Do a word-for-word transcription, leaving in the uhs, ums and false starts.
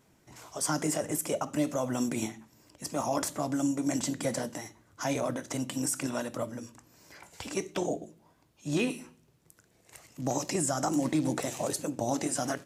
और साथ ही साथ इसके अपने प्रॉब्लम भी हैं, इसमें हॉट्स प्रॉब्लम भी मेंशन किया जाते हैं, हाई ऑर्डर थिंकिंग स्किल वाले प्रॉब्लम। ठीक है, तो ये बहुत ही ज़्यादा मोटी बुक है और इसमें बहुत ही ज़्यादा